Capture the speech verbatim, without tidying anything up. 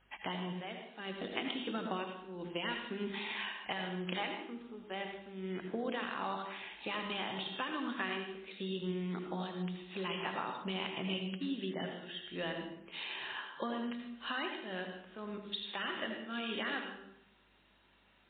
deine Selbstzweifel endlich über Bord zu werfen, ähm, Grenzen zu setzen oder auch ja, mehr Entspannung reinzukriegen und vielleicht aber auch mehr Energie wieder zu spüren. Und heute zum Start ins neue Jahr